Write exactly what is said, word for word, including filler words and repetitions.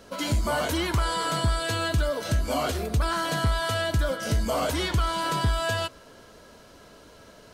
Demand, demand, demand, demand.